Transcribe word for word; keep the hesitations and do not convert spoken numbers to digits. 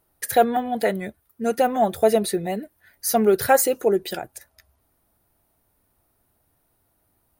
Extrêmement montagneux, notamment en troisième semaine, semble tracé pour le pirate.